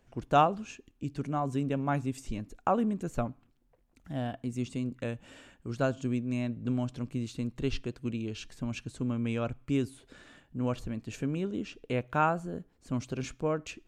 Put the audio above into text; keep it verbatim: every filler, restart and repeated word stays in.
cortá-los e torná-los ainda mais eficientes. A alimentação. Uh, existem, uh, os dados do I N E demonstram que existem três categorias que são as que assumem maior peso no orçamento das famílias. É a casa, são os transportes